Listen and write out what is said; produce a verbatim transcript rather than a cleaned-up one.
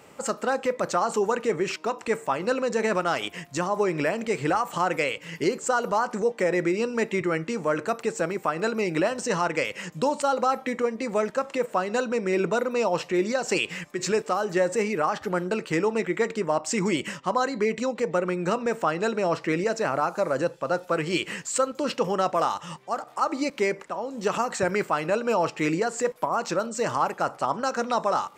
सत्रह के पचास ओवर के विश्व कप के फाइनल में जगह बनाई, जहां वो इंग्लैंड के खिलाफ हार गए। एक साल बाद वो कैरेबियन में टी ट्वेंटी वर्ल्ड कप के सेमीफाइनल में इंग्लैंड से हार गए। दो साल बाद टी ट्वेंटी वर्ल्ड कप के फाइनल में मेलबर्न में ऑस्ट्रेलिया से। पिछले साल जैसे ही राष्ट्रमंडल खेलों में क्रिकेट की वापसी हुई, हमारी बेटियों के बर्मिंघम में फाइनल में ऑस्ट्रेलिया से हराकर रजत पदक पर ही संतुष्ट होना पड़ा। और अब ये केप टाउन, जहां सेमीफाइनल में ऑस्ट्रेलिया से पांच रन से हार का सामना करना पड़ा।